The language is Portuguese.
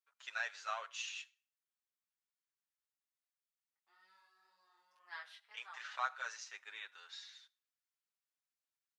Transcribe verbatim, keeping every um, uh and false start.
Knives Out. Hum, acho que Entre não. Facas e Segredos.